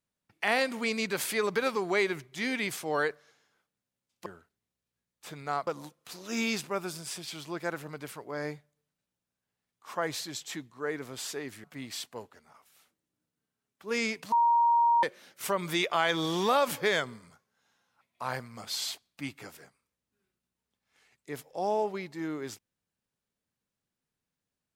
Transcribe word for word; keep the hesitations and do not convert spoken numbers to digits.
And we need to feel a bit of the weight of duty for it. To not, but please, brothers and sisters, look at it from a different way. Christ is too great of a Savior to be spoken of. Please, please, from the I love him, I must speak of him. If all we do is